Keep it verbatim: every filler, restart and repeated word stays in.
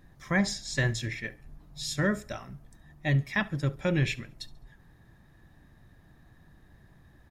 press censorship, serfdom, and capital punishment.